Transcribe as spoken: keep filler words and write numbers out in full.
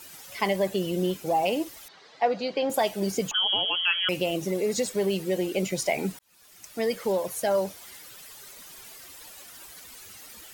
kind of like a unique way. I would do things like lucid games, and it was just really, really interesting, really cool. So